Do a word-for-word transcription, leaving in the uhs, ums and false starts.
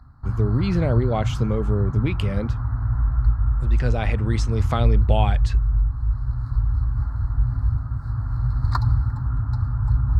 The reason I rewatched them over the weekend was because I had recently finally bought